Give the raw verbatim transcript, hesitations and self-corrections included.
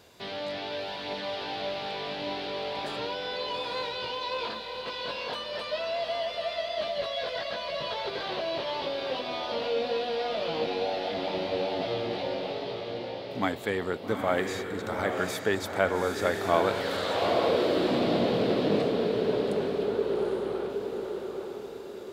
My favorite device is the hyperspace pedal, as I call it.